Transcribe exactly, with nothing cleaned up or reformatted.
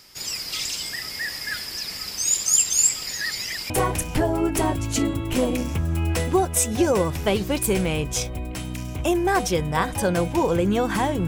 What's your favourite image? Imagine that on a wall in your home.